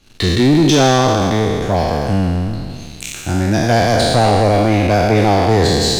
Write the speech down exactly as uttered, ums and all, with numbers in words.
to do the job and do the problem. I mean, that, that's probably what I mean about being all business.